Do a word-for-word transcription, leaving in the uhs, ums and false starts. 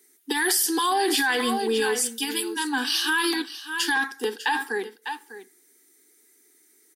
Their smaller driving wheels giving them a higher tractive effort.